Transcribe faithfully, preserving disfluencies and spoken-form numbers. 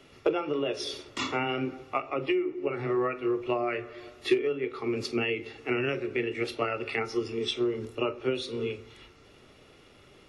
But nonetheless, um, I, I do want to have a right to reply to earlier comments made, and I know they've been addressed by other councillors in this room, but I personally